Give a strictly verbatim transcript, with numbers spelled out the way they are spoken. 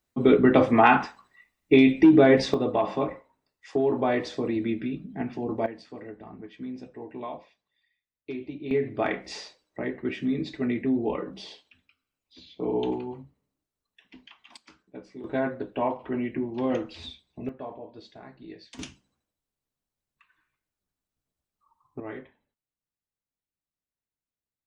a bit, bit of math. eighty bytes for the buffer, four bytes for E B P, and four bytes for return, which means a total of eighty-eight bytes, right? Which means twenty-two words. So let's look at the top twenty-two words on the top of the stack E S P, right?